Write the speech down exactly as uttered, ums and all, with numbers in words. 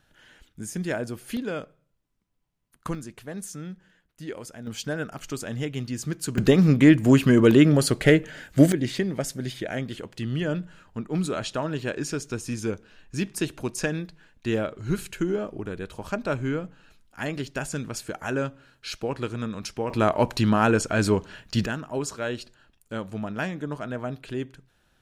Es sind ja also viele Konsequenzen, die aus einem schnellen Abschluss einhergehen, die es mit zu bedenken gilt, wo ich mir überlegen muss, okay, wo will ich hin, was will ich hier eigentlich optimieren? Und umso erstaunlicher ist es, dass diese siebzig Prozent der Hüfthöhe oder der Trochanterhöhe eigentlich das sind, was für alle Sportlerinnen und Sportler optimal ist, also die dann ausreicht, äh, wo man lange genug an der Wand klebt,